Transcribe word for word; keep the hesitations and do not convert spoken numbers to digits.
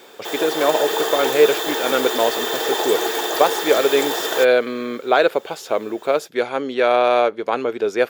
Später ist mir auch aufgefallen, hey, da spielt einer mit Maus und Tastatur. Was wir allerdings ähm, leider verpasst haben, Lukas, wir haben ja, wir waren mal wieder sehr